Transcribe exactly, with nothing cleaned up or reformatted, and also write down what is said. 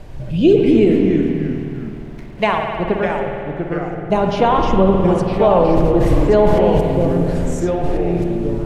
Pew-pew. Now, look at Ralph. Look at Ralph. Now Joshua was clothed with filthy garments.